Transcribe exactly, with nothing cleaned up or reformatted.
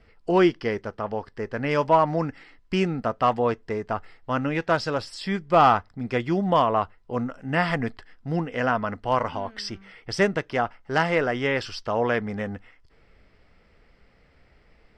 oikeita tavoitteita. Ne ei ole vaan mun pintatavoitteita, vaan ne on jotain sellaista syvää, minkä Jumala on nähnyt mun elämän parhaaksi. Mm. Ja sen takia lähellä Jeesusta oleminen